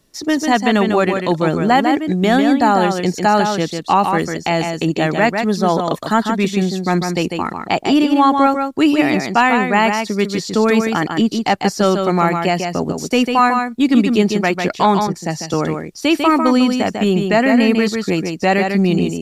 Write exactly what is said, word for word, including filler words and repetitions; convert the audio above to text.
Participants have been awarded over eleven million dollars in scholarships offers as a direct result of contributions from State Farm. At Eating While Broke, we hear inspiring rags to riches stories on each episode from our guests, but with State Farm, you can begin to write your own success story. State Farm believes that being better neighbors creates better communities.